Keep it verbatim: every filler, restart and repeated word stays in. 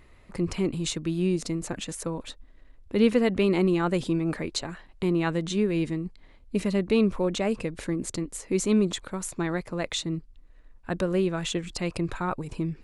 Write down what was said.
content he should be used in such a sort. But if it had been any other human creature, any other Jew even, if it had been poor Jacob, for instance, whose image crossed my recollection, I believe I should have taken part with him.